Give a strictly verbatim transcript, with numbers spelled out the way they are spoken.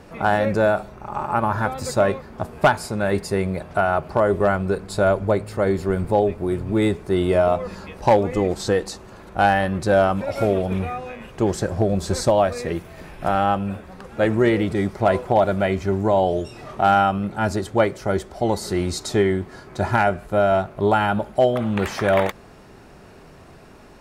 and uh, and I have to say a fascinating uh, programme that uh, Waitrose are involved with with the uh, Pole Dorset and um, Horn Dorset Horn Society. Um, they really do play quite a major role, um, as it's Waitrose policies to to have uh, lamb on the shelf.